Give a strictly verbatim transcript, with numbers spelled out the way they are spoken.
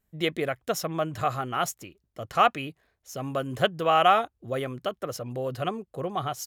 यद्यपि रक्तसम्बन्धः नास्ति तथापि सम्बन्धद्वारा वयं तत्र सम्बोधनं कुर्मः स्म